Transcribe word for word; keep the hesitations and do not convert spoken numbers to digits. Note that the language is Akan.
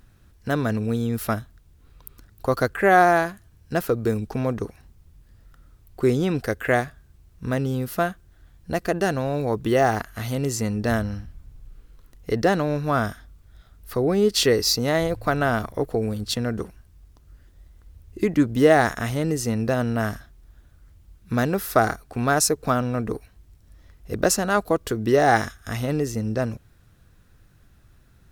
na ma no wo nyimfa. Kɔ kakra na fa benkum do. Kɔ enyim kakra ma ne nyimfa na kada no ho wɔ bea a ahɛn dzen dan no. Eda no ho a fa w'enyi kyerɛ suae kwan a ɔkɔ w'enkyi no do. Idu bea a ahɛn dzen dan no a ma no fa Kumase kwan no do. Ebɛsan akɔto bea a ahɛn dzen dan no.